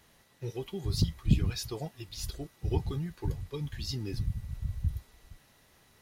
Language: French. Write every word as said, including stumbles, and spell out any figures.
On retrouve aussi plusieurs restaurants et bistrots reconnus pour leur bonne cuisine maison.